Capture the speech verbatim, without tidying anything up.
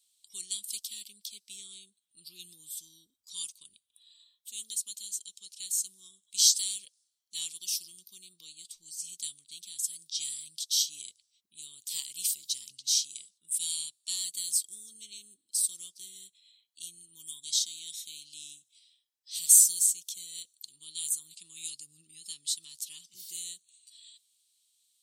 کلا فکر کردیم که بیایم روی این موضوع کار کنیم. تو این قسمت از پادکست ما بیشتر در واقع شروع میکنیم با یه توضیحی در مورد اینکه اصلا جنگ چیه یا تعریف جنگ چیه و بعد از اون میریم سراغ این مناقشه خیلی حساسی که والا از زمانی که ما یادمون میاد همیشه مطرح بوده